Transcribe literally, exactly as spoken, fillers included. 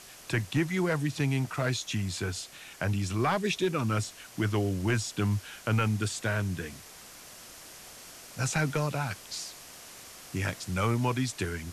to give you everything in Christ Jesus, and he's lavished it on us with all wisdom and understanding. That's how God acts. He acts knowing what he's doing,